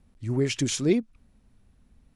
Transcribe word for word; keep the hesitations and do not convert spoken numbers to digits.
You wish to sleep?